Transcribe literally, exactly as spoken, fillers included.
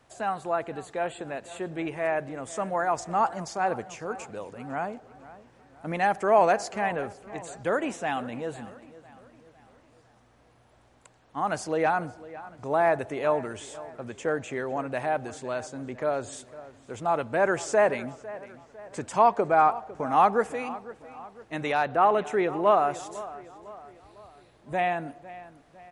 Sounds like a discussion that should be had, you know, somewhere else, not inside of a church building, right? I mean, after all, that's kind of, it's dirty sounding, isn't it? Honestly, I'm glad that the elders of the church here wanted to have this lesson, because there's not a better setting to talk about pornography and the idolatry of lust than